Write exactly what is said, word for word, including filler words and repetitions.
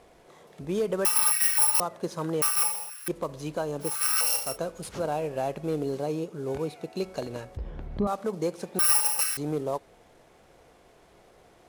B A double आपके सामने ये पबजी का यहाँ पे आता है, उस पर आए राइट में मिल रहा है ये लोगो, इस पर क्लिक कर लेना है। तो आप लोग देख सकते हैं जी में लॉक